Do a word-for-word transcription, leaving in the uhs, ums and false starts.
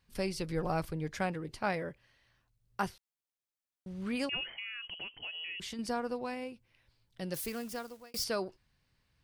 phase of your life when you're trying to retire, I th- really emotions out of the way and the feelings out of the way. So